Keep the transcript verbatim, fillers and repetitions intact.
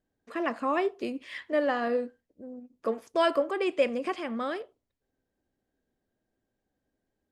Khá là khó ấy chị, nên là, ừm, cũng tôi cũng có đi tìm những khách hàng mới.